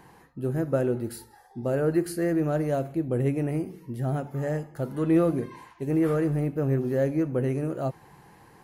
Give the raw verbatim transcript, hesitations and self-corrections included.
जो है biologics. Biologics से बीमारी आपकी बढ़ेगी नहीं, जहाँ पे है खत्म तो नहीं होगी, लेकिन ये बीमारी वहीं पे वहीं रुक जाएगी और बढ़ेगी नहीं और आप